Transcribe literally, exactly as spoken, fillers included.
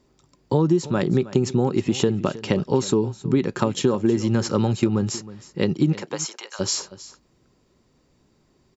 All this might make things more efficient but can also breed a culture of laziness among humans and incapacitate us.